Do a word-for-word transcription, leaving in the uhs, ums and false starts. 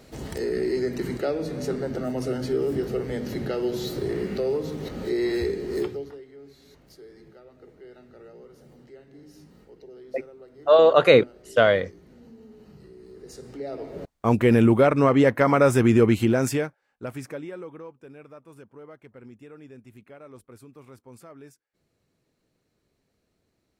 Eh, identificados, inicialmente nada más habían sido dos, ya fueron identificados eh, todos. Eh, eh, dos de ellos se dedicaban, creo que eran cargadores en un tianguis, otro de ellos era albañil. Oh, ok, sorry. Eh, desempleado. Aunque en el lugar no había cámaras de videovigilancia, la Fiscalía logró obtener datos de prueba que permitieron identificar a los presuntos responsables